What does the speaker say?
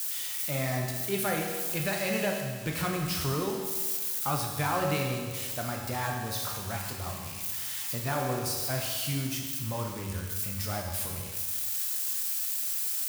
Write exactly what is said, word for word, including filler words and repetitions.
And if I if that ended up becoming true, I was validating that my dad was correct about me. And that was a huge motivator and driver for me.